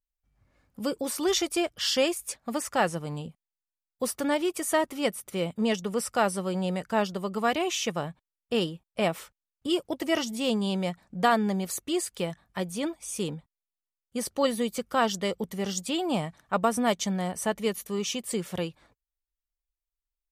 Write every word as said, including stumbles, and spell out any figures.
Вы услышите шесть высказываний. Установите соответствие между высказываниями каждого говорящего A, F и утверждениями, данными в списке один семь. Используйте каждое утверждение, обозначенное соответствующей цифрой,